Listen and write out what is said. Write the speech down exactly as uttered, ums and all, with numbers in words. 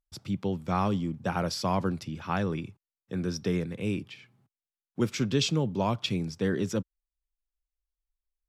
people value data sovereignty highly in this day and age. With traditional blockchains, there is a